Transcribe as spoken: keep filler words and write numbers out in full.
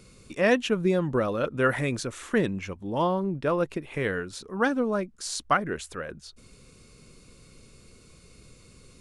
the edge of the umbrella there hangs a fringe of long, delicate hairs, rather like spider's threads.